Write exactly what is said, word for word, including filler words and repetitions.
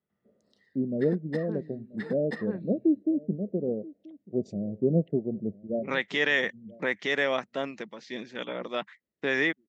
Y me había olvidado lo complicado que era. No es difícil, ¿no? Pero, pucha, tiene su complejidad, ¿no? Requiere, requiere bastante paciencia, la verdad. Te digo,